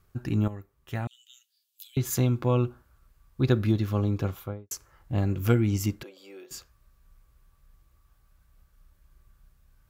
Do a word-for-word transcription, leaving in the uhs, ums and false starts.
in your calendar. Very simple, with a beautiful interface and very easy to use.